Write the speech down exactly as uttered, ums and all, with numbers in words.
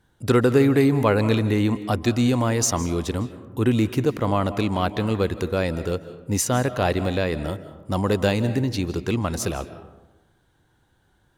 ദൃഢതയുടെയും വഴങ്ങലിന്റെയും അദ്വിതീയമായ സംയോജനം ഒരു ലിഖിത പ്രമാണത്തിൽ മാറ്റങ്ങൾ വരുത്തുക എന്നത് നിസ്സാര കാര്യമല്ല എന്ന് നമ്മുടെ ദൈനംദിന ജീവിതത്തിൽ മനസ്സിലാകും.